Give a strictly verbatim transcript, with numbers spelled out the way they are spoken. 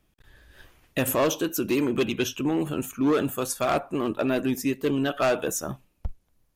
Er forschte zudem über die Bestimmung von Fluor in Phosphaten und analysierte Mineralwässer.